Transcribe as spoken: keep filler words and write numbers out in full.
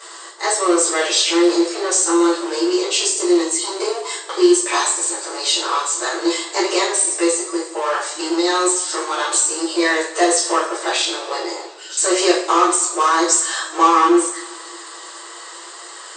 As well as registering, and if you know someone who may be interested in attending, please pass this information on to them. And again, this is basically for females, from what I'm seeing here. That is for professional women. So if you have aunts, wives, moms,